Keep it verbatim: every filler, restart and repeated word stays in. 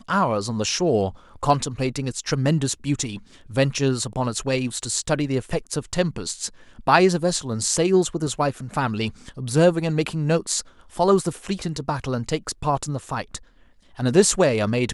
hours on the shore, contemplating its tremendous beauty, ventures upon its waves to study the effects of tempests, buys a vessel and sails with his wife and family, observing and making notes, follows the fleet into battle and takes part in the fight, and in this way are made